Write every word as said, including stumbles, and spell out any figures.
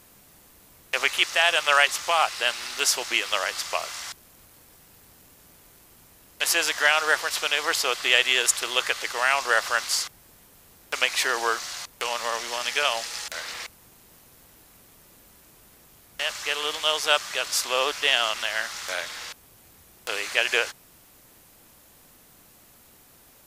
If we keep that in the right spot, then this will be in the right spot. This is a ground reference maneuver, so the idea is to look at the ground reference to make sure we're going where we want to go. Yep, get a little nose up, got slowed down there. Okay. So you got to do it